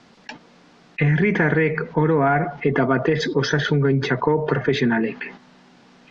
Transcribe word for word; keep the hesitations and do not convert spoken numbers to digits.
Herritarrek oro har, eta batez osasungintzako profesionalek.